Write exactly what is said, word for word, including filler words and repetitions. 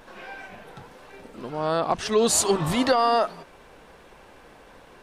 Nochmal Abschluss und wieder